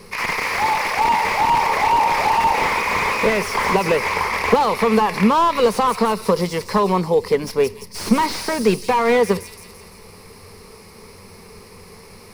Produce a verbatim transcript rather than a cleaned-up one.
Yes, lovely. Well, from that marvellous archive footage of Coleman Hawkins, we smash through the barriers of